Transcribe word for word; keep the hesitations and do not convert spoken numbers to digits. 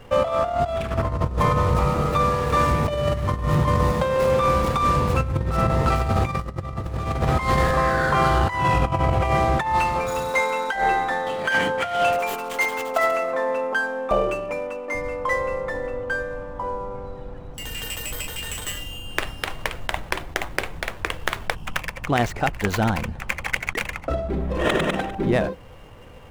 Glass cup design. Yeah.